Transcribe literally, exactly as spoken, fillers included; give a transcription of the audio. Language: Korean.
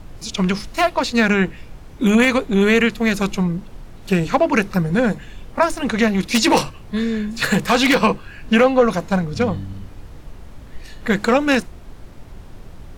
점점 후퇴할 것이냐를 의회, 의회를 통해서 좀 이렇게 협업을 했다면은 프랑스는 그게 아니고 뒤집어! 음. 다 죽여! 이런 걸로 갔다는 거죠. 음. 그, 그런 면